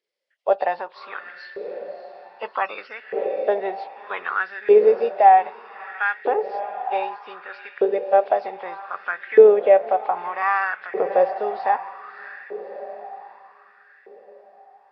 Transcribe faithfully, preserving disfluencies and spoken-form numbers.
otras opciones. ¿Te parece? Entonces, bueno, vas a necesitar papas, de distintos tipos de papas, entonces papa criolla, papa morada, papa pastusa.